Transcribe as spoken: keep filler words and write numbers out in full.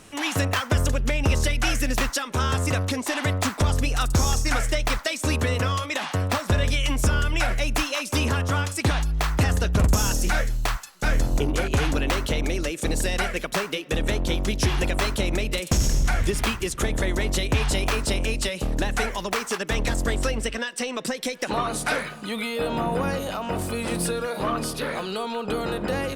Reason I wrestle with mania shadies in this bitch, I'm posse up. Consider it to cost me a costly mistake if they sleeping on me. The hoes better get insomnia. A D H D hydroxy cut. Pass the Kavasi. Hey, hey. In A A with an A K melee, finna set it like a play date. Better vacate, retreat like a vacay mayday. This beat is cray cray, Ray J, H A, H A, H A. Laughing all the way to the bank, I spray flames. They cannot tame or placate the monster. You get in my way, I'ma feed you to the monster. I'm normal during the day.